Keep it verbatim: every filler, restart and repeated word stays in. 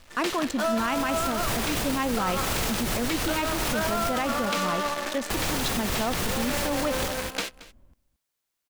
I'm going to deny myself everything I like and do everything I can think of that I don't like, just to punish myself for being so wicked.